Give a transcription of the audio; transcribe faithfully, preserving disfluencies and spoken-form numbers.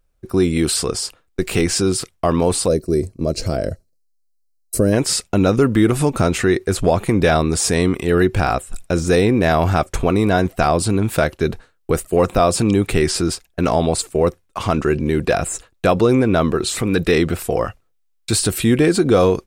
useless. The cases are most likely much higher. France, another beautiful country, is walking down the same eerie path, as they now have twenty-nine thousand infected with four thousand new cases and almost four hundred new deaths, doubling the numbers from the day before. Just a few days ago,